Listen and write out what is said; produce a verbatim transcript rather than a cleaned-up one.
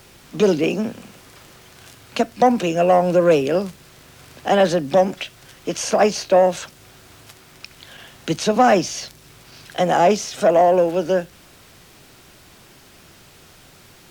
building kept bumping along the rail, and as it bumped, it sliced off bits of ice, and the ice fell all over the